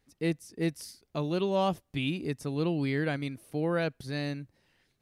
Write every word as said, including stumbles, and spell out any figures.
it's it's a little offbeat. It's a little weird. I mean, four reps in,